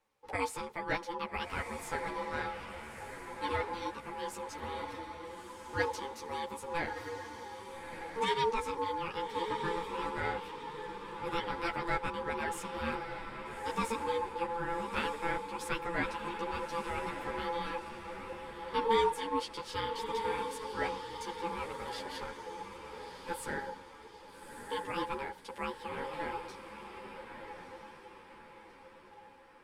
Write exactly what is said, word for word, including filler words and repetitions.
person for wanting to break up with someone you love. You don't need a reason to leave. Wanting to leave is enough. Leaving doesn't mean you're incapable of real love, or that you'll never love anyone else again. It doesn't mean you're morally bankrupt or psychologically demented or a nymphomaniac. It means you wish to change the terms of one particular relationship. That's all. Be brave enough to break your own heart.